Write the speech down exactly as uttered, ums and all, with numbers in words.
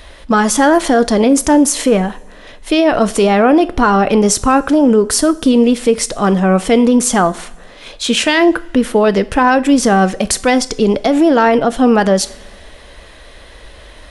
Marcella felt an instant's fear. Fear of the ironic power in the sparkling look so keenly fixed on her offending self. She shrank before the proud reserve expressed in every line of her mother's